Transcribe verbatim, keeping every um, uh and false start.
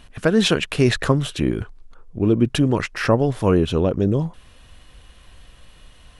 If any such case comes to you, will it be too much trouble for you to let me know?